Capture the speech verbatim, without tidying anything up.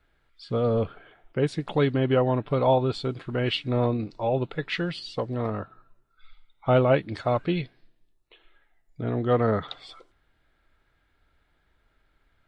So basically, maybe I want to put all this information on all the pictures, so I'm going to highlight and copy. Then I'm going to